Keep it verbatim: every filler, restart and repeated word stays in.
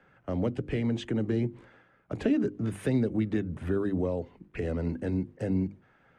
um, what the payment's going to be. I'll tell you the, the thing that we did very well, Pam, and, and, and